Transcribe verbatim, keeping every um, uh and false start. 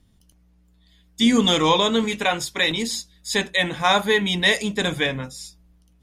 Tiun rolon mi transprenis, sed enhave mi ne intervenas.